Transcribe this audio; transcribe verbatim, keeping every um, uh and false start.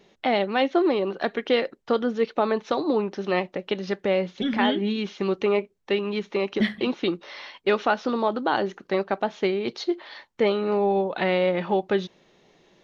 É, mais ou menos. É porque todos os equipamentos são muitos, né? Tem aquele G P S Uhum. caríssimo, tem, a- tem isso, tem aquilo. Enfim, eu faço no modo básico. Tenho capacete, tenho é, roupa